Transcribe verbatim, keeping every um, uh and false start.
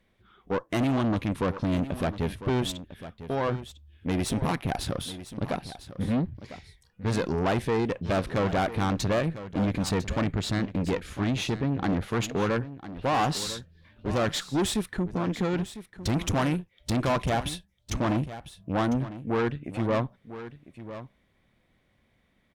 or anyone looking for a clean, effective boost, or maybe some podcast hosts like us. Mm-hmm. Visit lifeaid bevco dot com today, and you can save twenty percent and get free shipping on your first order. Plus, with our exclusive coupon code, D I N K twenty, D I N K all caps, twenty, one word, if you will,